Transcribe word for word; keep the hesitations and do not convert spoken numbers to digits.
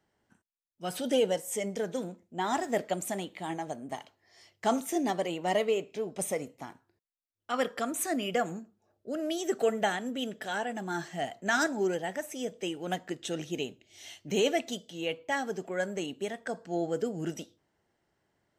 வசுதேவர் சென்றதும் நாரதர் கம்சனை காண வந்தார். கம்சன் அவரை வரவேற்று உபசரித்தான். அவர் கம்சனிடம், உன் மீது கொண்ட அன்பின் காரணமாக நான் ஒரு ரகசியத்தை உனக்கு சொல்கிறேன். தேவகிக்கு எட்டாவது குழந்தை பிறக்கப் போவது உறுதி.